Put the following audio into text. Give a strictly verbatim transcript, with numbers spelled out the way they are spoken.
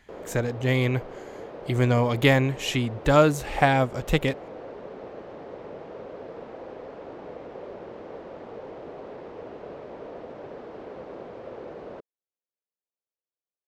Except at Jane, even though, again, she does have a ticket.